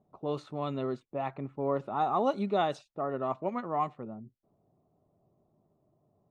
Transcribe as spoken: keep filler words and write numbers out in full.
close one. There was back and forth. I, I'll let you guys start it off. What went wrong for them?